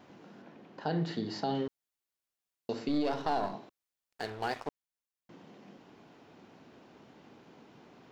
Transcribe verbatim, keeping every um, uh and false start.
Tan Chi-sung, Sophia Hall, and Michael